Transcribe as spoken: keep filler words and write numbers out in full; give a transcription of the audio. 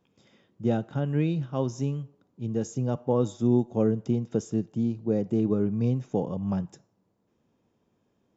they are currently housing in the Singapore Zoo quarantine facility where they will remain for a month